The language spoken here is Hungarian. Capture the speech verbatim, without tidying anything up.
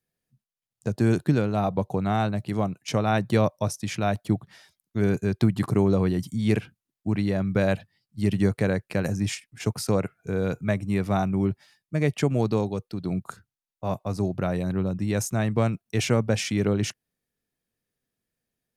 Tehát ő külön lábakon áll, neki van családja, azt is látjuk, tudjuk róla, hogy egy ír úriember, ír gyökerekkel, ez is sokszor megnyilvánul, meg egy csomó dolgot tudunk az O'Brienről a D S kilencben, és a Bashirről is